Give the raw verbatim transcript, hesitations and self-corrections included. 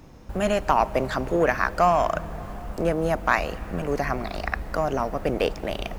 ไม่ได้ตอบเป็นคำพูดอะค่ะก็เงียบๆไปไม่รู้จะทำไงอะก็เราก็เป็นเด็กเนี่ย